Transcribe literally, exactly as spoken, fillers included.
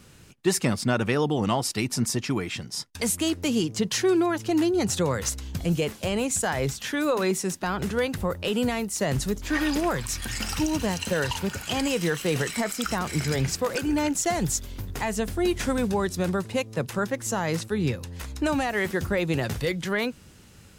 Discounts not available in all states and situations. Escape the heat to True North convenience stores and get any size True Oasis fountain drink for eighty-nine cents with True Rewards. Cool that thirst with any of your favorite Pepsi fountain drinks for eighty-nine cents. As a free True Rewards member, pick the perfect size for you. No matter if you're craving a big drink